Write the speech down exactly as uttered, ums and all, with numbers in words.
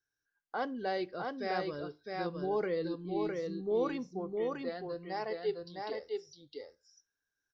Unlike a Unlike a fable, the fable, moral the is moral more is more important than the important than narrative the narrative details. details.